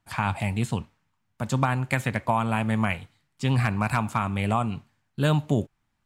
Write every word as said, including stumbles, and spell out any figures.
คาแพงที่สุดปัจจุบันเกษตรกรรายใหม่ๆจึงหันมาทำฟาร์มเมลอนเริ่มปลูก